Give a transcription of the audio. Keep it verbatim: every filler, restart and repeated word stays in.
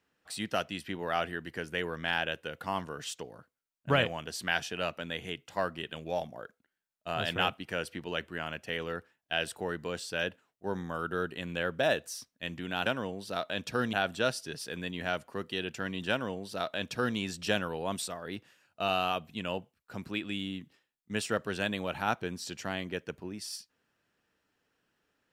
You thought these people were out here because they were mad at the Converse store. And right. They wanted to smash it up, and they hate Target and Walmart. Uh, and right. Not because people like Breonna Taylor, as Cori Bush said, were murdered in their beds, and do not generals out and turn have justice. And then you have crooked attorney generals, out, attorneys general, I'm sorry, uh, you know, completely misrepresenting what happens to try and get the police